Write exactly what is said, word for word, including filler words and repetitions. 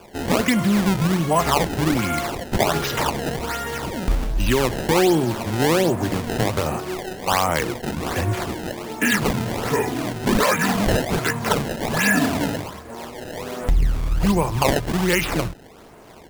I can do with you what I please, monster. Your bold war with your brother, I thank you. Even so, are you not the real? You are my creation.